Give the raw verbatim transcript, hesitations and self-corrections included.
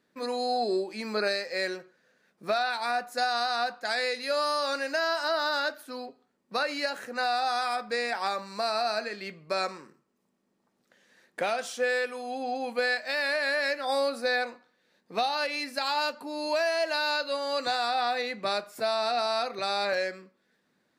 אמרו אמראל ועצת עליון נעצו ויחנע בעמל ליבם כשלו ואין עוזר ויזעקו אל אדוני בצר להם